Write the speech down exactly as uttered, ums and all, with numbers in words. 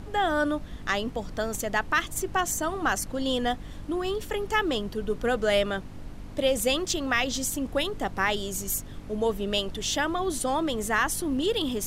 dando a importância da participação masculina no enfrentamento do problema. Presente em mais de cinquenta países, o movimento chama os homens a assumirem responsabilidade